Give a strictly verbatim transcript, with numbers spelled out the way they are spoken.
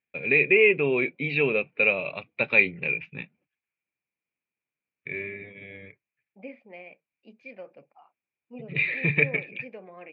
れれいど以上だったらあったかいになるんですね。へえ。ですね。いちどとかにどとか、うん、そう、いちどもある